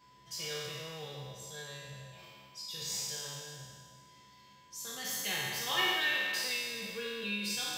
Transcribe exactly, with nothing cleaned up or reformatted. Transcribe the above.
till it all. So it's just uh, summer scamp. So I hope to bring you some